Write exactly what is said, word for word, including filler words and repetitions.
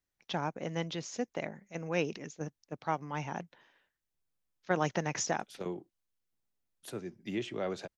job and then just sit there and wait is the, the problem I had for like the next step. So, so the, the issue I was